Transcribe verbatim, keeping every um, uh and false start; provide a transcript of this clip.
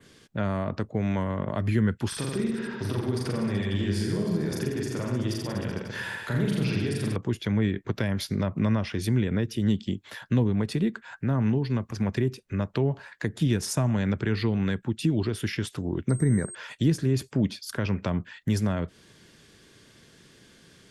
э, таком э, объеме пустоты. С другой стороны есть звезды, а с третьей стороны есть планеты. Конечно же, если, допустим, мы пытаемся на, на нашей Земле найти некий новый материк, нам нужно посмотреть на то, какие самые напряженные пути уже существуют. Например, если есть путь, скажем, там, не знаю,